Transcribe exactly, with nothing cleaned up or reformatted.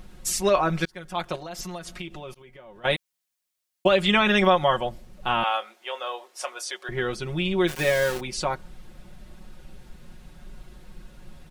slow. I'm just going to talk to less and less people as we go, right? Well, if you know anything about Marvel, um, you'll know some of the superheroes. And we were there. We saw